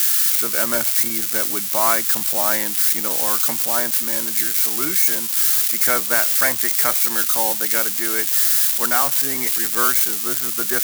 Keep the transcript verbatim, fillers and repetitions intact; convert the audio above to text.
of M S Ps that would buy compliance, you know, or compliance manager solution because that frantic customer called, they got to do it. We're now seeing it reverse as this is the